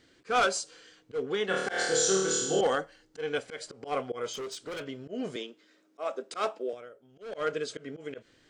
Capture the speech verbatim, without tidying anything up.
because the wind affects the surface more than it affects the bottom water. So it's going to be moving out the top water more than it's going to be moving the